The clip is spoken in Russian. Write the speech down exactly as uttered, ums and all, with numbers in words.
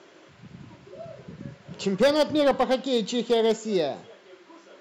чемпионат мира по хоккею Чехия Россия